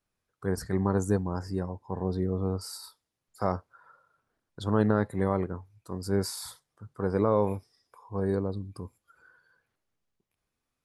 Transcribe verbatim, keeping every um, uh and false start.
Pero es que el mar es demasiado corrosivo, o sea, es- o sea, eso no hay nada que le valga. Entonces, pues, por ese lado, jodido el asunto.